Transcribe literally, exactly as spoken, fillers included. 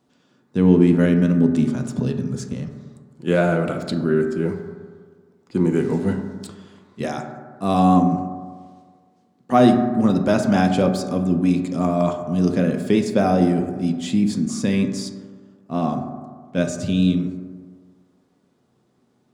There will be very minimal defense played in this game. Yeah, I would have to agree with you. Give me the over. Yeah. Um, probably one of the best matchups of the week. Uh, when we look at it at face value, the Chiefs and Saints, um, best team